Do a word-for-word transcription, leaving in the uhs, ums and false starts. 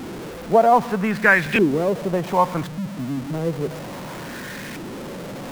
What else did these guys do? Where else did they show up in these guys with